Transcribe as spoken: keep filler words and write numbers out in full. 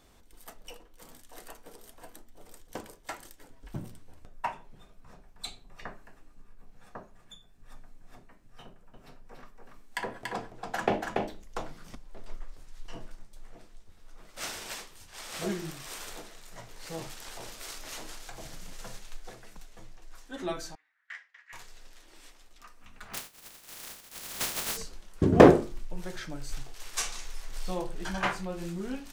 So. Wird langsam. Und wegschmeißen. So, ich mache jetzt mal den Müll.